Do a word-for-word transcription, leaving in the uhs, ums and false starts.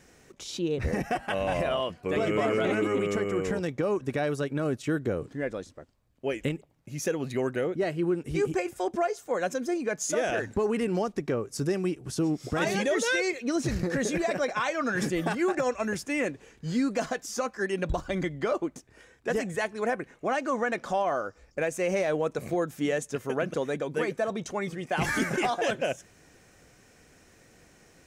she ate her. Oh, thank you, Bart. Whenever we tried to return the goat, the guy was like, "No, it's your goat." Congratulations, Bart. Wait, and he said it was your goat? Yeah, he wouldn't. He, you paid full price for it. That's what I'm saying. You got suckered. Yeah. But we didn't want the goat. So then we. So Brandon, I understand. You listen, Chris. You act like I don't understand. You don't understand. You got suckered into buying a goat. That's yeah. exactly what happened. When I go rent a car and I say, "Hey, I want the Ford Fiesta for rental," they go, "Great, that'll be twenty-three thousand dollars."